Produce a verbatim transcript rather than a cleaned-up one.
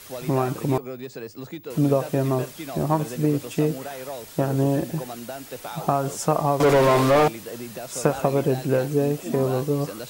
qualità. Io avevo di essere, l'ho scritto müdafiəmə hamısı deyir ki, yəni hadisə haber olanda sizə xəbər ediləcək, şey olacaq.